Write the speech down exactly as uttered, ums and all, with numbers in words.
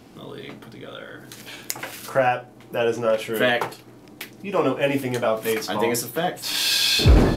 the league put together. Crap. That is not true. Fact. You don't know anything about baseball. I think it's a fact.